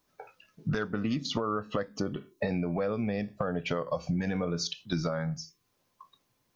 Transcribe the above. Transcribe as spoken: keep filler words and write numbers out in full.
Their beliefs were reflected in the well-made furniture of minimalist designs.